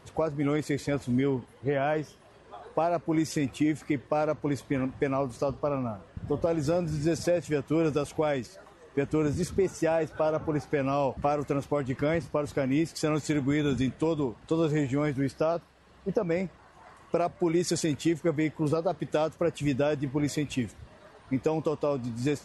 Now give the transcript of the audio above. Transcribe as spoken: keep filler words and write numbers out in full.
quatro milhões e seiscentos mil reais para a Polícia Científica e para a Polícia Penal do Estado do Paraná, totalizando dezessete viaturas, das quais viaturas especiais para a Polícia Penal, para o transporte de cães, para os canis, que serão distribuídas em todo, todas as regiões do Estado, e também para a Polícia Científica, veículos adaptados para a atividade de Polícia Científica. Então, um total de